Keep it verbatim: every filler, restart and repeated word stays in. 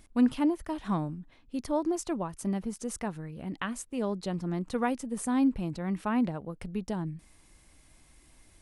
When Kenneth got home, he told Mister Watson of his discovery and asked the old gentleman to write to the sign painter and find out what could be done.